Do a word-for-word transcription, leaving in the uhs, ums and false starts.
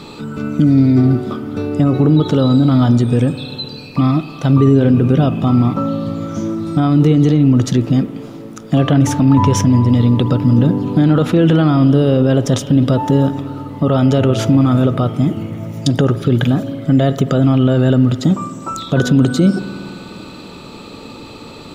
எங்கள் குடும்பத்தில் வந்து நாங்கள் அஞ்சு பேர். நான், தம்பிதுங்க ரெண்டு பேர், அப்பா அம்மா. நான் வந்து இன்ஜினியரிங் முடிச்சிருக்கேன், எலக்ட்ரானிக்ஸ் கம்யூனிகேஷன் இன்ஜினியரிங் டிபார்ட்மெண்ட்டு. என்னோடய ஃபீல்டில் நான் வந்து வேலை சர்ச் பண்ணி பார்த்து ஒரு அஞ்சாறு வருஷமாக நான் வேலை பார்த்தேன் நெட்வொர்க் ஃபீல்டில். ரெண்டாயிரத்தி பதினாலில் வேலை முடித்தேன். படித்து முடித்து